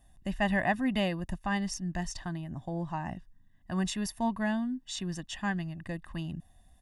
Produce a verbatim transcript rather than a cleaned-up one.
They fed her every day with the finest and best honey in the whole hive, and when she was full grown, she was a charming and good queen.